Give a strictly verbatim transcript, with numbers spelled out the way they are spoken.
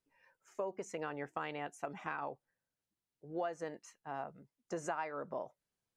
focusing on your finance somehow wasn't um, desirable